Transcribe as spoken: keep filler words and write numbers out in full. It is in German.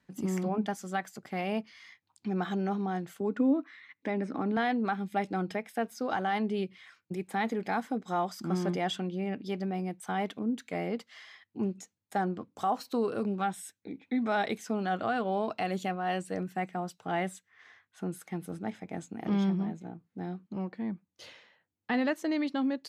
es sich mhm. lohnt, dass du sagst, okay, wir machen nochmal ein Foto, stellen das online, machen vielleicht noch einen Text dazu. Allein die, die Zeit, die du dafür brauchst, kostet mhm. ja schon je, jede Menge Zeit und Geld. Und dann brauchst du irgendwas über x hundert Euro, ehrlicherweise im Verkaufspreis. Sonst kannst du es nicht vergessen, ehrlicherweise. Mhm. Ja. Okay. Eine letzte nehme ich noch mit.